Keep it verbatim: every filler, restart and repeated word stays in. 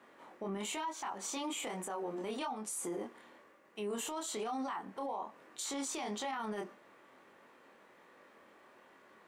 我们需要小心选择我们的用词，比如说使用懒惰、吃线这样的